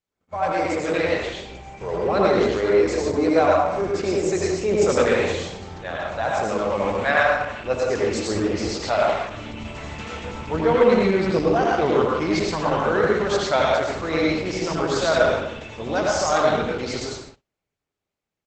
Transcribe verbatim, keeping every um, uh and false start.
five eighths of an inch. For a one inch radius, it would be about thirteen sixteenths of an inch. Now, if that's no fun with math, let's get these three pieces cut. We're going to use the leftover piece from our very first cut to create piece number seven. The left side of the piece is